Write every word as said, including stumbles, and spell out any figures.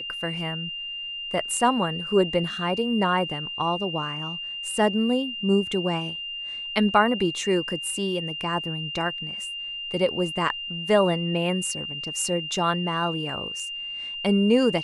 for him that someone who had been hiding nigh them all the while suddenly moved away, and Barnaby True could see in the gathering darkness that it was that villain manservant of Sir John Malyoe's, and knew that